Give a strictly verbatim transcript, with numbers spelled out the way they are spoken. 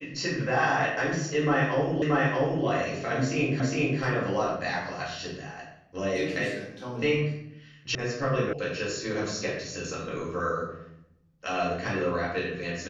To that, I'm s in my own in my own life, I'm seeing I'm seeing kind of a lot of backlash to that. Like, I Interesting. Tell me more. think that's probably but just who have skepticism over, uh, the kind of the rapid advancement